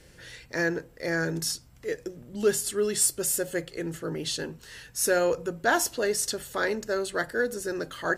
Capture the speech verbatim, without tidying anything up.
and and it lists really specific information. So the best place to find those records is in the card